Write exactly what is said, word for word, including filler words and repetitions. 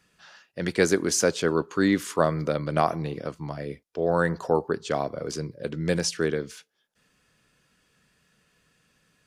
And because it was such a reprieve from the monotony of my boring corporate job, I was an administrative